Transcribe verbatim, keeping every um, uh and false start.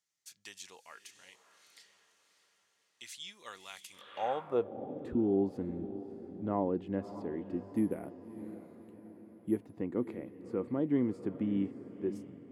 digital art, right? If you are lacking all the tools and knowledge necessary to do that, you have to think, okay, so if my dream is to be this